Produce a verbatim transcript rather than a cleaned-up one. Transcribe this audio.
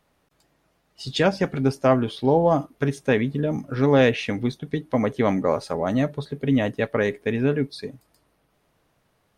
Сейчас я предоставлю слово представителям, желающим выступить по мотивам голосования после принятия проекта резолюции.